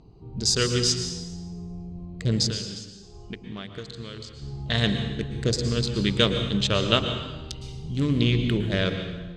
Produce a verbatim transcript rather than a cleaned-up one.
The service concerns my customers and the customers to become, inshallah, you need to have